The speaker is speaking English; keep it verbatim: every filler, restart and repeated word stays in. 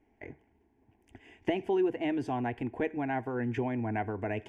Thankfully with Amazon, I can quit whenever and join whenever, but I